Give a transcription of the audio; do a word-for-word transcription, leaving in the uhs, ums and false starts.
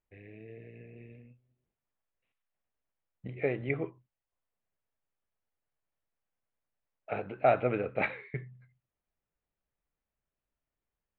えー、にえ、日本、あ、だあ、ダメだった。